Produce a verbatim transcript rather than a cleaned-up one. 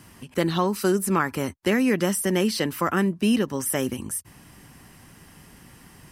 Then Whole Foods Market. They're your destination for unbeatable savings.